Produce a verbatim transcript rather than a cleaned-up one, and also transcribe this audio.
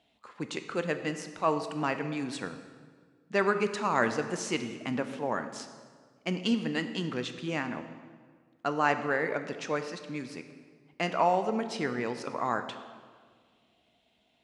which it could have been supposed might amuse her. There were guitars of the city and of Florence, and even an English piano, a library of the choicest music, and all the materials of art.